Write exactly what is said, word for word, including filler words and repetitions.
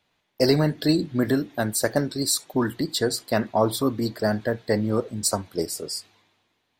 Elementary, middle and secondary school teachers can also be granted tenure in some places.